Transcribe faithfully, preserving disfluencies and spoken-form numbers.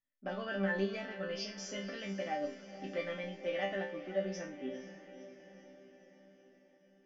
Va governar l'illa reconeixent sempre l'emperador i plenament integrat a la cultura bizantina.